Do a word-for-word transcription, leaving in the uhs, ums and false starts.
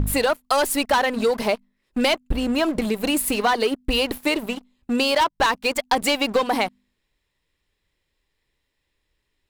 ਸਿਰਫ਼ ਅਸਵੀਕਾਰਨਯੋਗ ਹੈ। ਮੈਂ ਪ੍ਰੀਮੀਅਮ ਡਿਲੀਵਰੀ ਸੇਵਾ ਲਈ ਪੇਡ ਫਿਰ ਵੀ ਮੇਰਾ ਪੈਕੇਜ ਅਜੇ ਵੀ ਗੁੰਮ ਹੈ।